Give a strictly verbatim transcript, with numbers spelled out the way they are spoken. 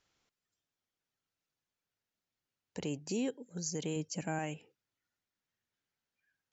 Приди узреть рай.